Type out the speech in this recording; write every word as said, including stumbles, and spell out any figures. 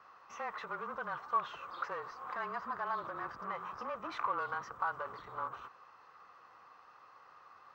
Είσαι αξιοπρεπής με τον εαυτό σου, ξέρεις. Και να νιώθουμε καλά με τον εαυτό. Ναι, είναι δύσκολο να είσαι πάντα αληθινός.